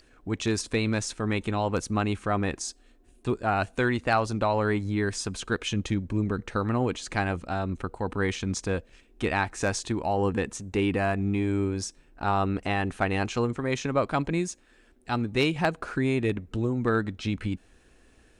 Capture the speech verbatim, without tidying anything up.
which is famous for making all of its money from its th- uh, thirty thousand dollars a year subscription to Bloomberg Terminal, which is kind of um, for corporations to get access to all of its data, news, um, and financial information about companies. Um, they have created Bloomberg G P T.